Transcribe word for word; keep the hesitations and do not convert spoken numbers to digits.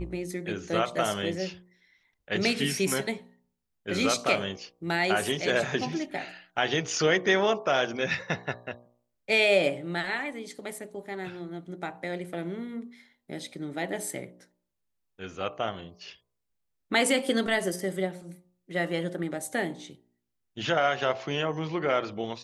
meio exorbitante das coisas. Exatamente. É É meio difícil, difícil, né? né? A gente quer, Exatamente. A mas gente, é é, a gente, complicado. a gente sonha e tem vontade, né? É, mas a gente começa a colocar na- no, no papel ali e fala, hum, eu acho que não vai dar certo. Exatamente. Mas e aqui no Brasil, você já, já viajou também bastante? Já, já fui em alguns lugares bons.